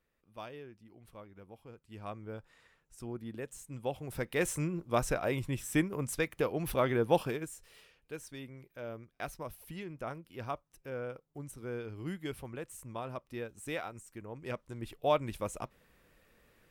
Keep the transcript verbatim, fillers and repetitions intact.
weil die Umfrage der Woche, die haben wir so die letzten Wochen vergessen, was ja eigentlich nicht Sinn und Zweck der Umfrage der Woche ist. Deswegen ähm, erstmal vielen Dank. Ihr habt äh, unsere Rüge vom letzten Mal habt ihr sehr ernst genommen. Ihr habt nämlich ordentlich was ab.